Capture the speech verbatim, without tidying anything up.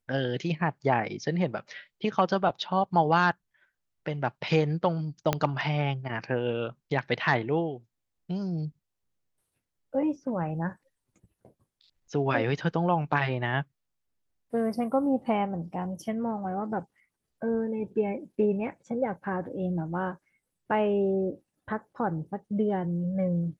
เออที่หาดใหญ่ฉันเห็นแบบที่เขาจะแบบชอบมาวาดเป็นแบบเพ้นท์ตรงตรงกำแพงอ่ะเธออยากไปถ่ายรูปอืมเอ้ยสวยนะสวยเฮ้ยเธอต้องลองไปนะเออฉันก็มีแพลนเหมือนกันฉันมองไว้ว่าแบบเออในปีปีเนี้ยฉันอยากพาตัวเองแบบว่าไปพักผ่อนสักเดือนหนึ่ง